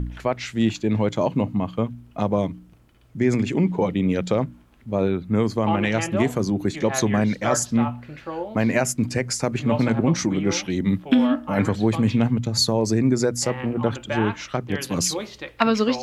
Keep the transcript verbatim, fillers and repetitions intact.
Quatsch, wie ich den heute auch noch mache, aber wesentlich unkoordinierter, weil ne, das waren meine ersten Gehversuche. Ich glaube, so meinen ersten, meinen ersten Text habe ich noch in der Grundschule geschrieben. Einfach, wo ich mich nachmittags zu Hause hingesetzt habe und gedacht, so, ich schreibe jetzt was. Aber so richtig